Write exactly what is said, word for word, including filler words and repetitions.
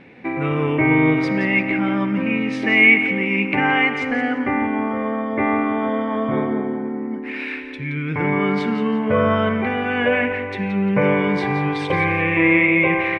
Though wolves may come, he safely guides them home. To those who wander, to those who stray,